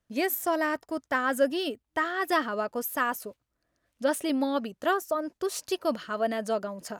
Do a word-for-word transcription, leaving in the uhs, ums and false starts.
यस सलादको ताजगी ताजा हावाको सास हो जसले मभित्र सन्तुष्टिको भावना जगाउँछ।